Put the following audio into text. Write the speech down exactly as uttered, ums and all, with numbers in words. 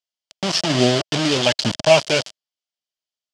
crucial role in the election process